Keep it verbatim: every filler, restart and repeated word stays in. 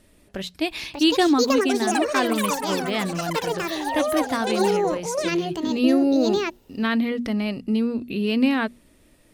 ಪ್ರಶ್ನೆ, ಈಗ ಮಗುವಿಗೆ ನಾನು ಹಾಲು ಉಣಿಸಬಹುದೇ ಅನ್ನುವಂಥದ್ದು. ಡಾಕ್ಟ್ರೆ, ತಾವೇನು ಹೇಳ ಬಯಸ್ತೀರಿ? ನೀವು ನಾನು ಹೇಳ್ತೇನೆ, ನೀವು ಏನೇ